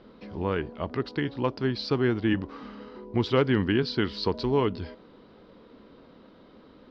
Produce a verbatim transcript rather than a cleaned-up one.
Lai aprakstītu Latvijas sabiedrību, mūsu raidījuma viesis ir socioloģe